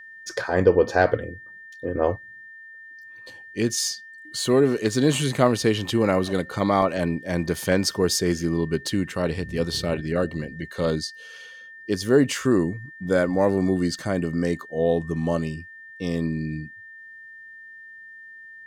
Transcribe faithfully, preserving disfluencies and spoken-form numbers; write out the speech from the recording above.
it's kind of what's happening, you know? It's sort of, it's an interesting conversation too. And I was going to come out and, and defend Scorsese a little bit too, try to hit the other side of the argument, because it's very true that Marvel movies kind of make all the money in